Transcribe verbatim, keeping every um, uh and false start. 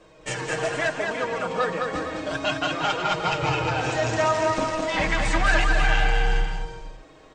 Careful, we don't want to hurt him. Take him swift!